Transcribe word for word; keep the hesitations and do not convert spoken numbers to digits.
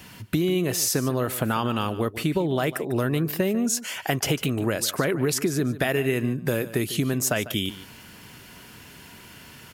being a similar phenomenon where people like learning things and taking risk, right? Risk is embedded in the, the human psyche.